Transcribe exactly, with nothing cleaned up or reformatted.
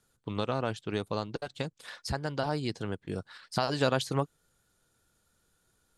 bunları araştırıyor falan derken senden daha iyi yatırım yapıyor. Sadece araştırmak